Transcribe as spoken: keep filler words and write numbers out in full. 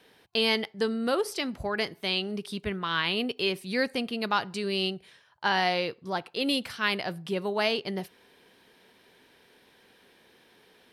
And the most important thing to keep in mind if you're thinking about doing uh, like any kind of giveaway in the